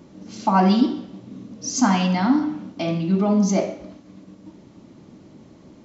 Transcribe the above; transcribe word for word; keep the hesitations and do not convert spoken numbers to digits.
Fali, Saina and Aurangzeb.